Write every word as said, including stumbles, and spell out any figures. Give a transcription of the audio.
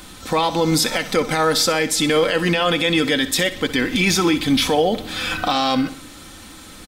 Problems, ectoparasites, you know, every now and again you'll get a tick, but they're easily controlled. Um,